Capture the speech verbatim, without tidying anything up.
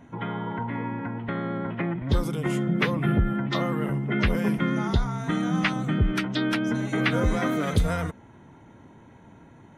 Presidential rolling, R M, way. Whenever I feel time.